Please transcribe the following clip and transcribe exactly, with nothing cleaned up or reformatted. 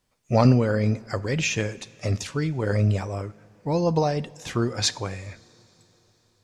One wearing a red shirt and three wearing yellow rollerblade through a square.